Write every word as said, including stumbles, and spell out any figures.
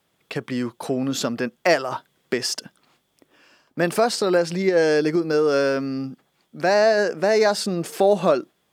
kan blive kronet som den allerbedste. Men først så lad os lige uh, lægge ud med, uh, hvad, hvad er jeres sådan forhold